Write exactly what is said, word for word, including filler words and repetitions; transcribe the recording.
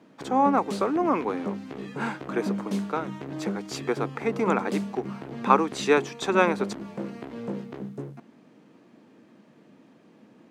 허전하고 썰렁한 거예요. 그래서 보니까 제가 집에서 패딩을 안 입고 바로 지하 주차장에서